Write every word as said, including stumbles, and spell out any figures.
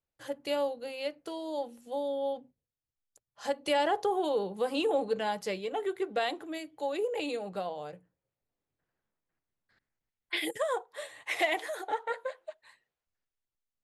हत्या हो गई है तो वो हत्यारा तो हो वही होना चाहिए ना, क्योंकि बैंक में कोई नहीं होगा और। है ना, है ना।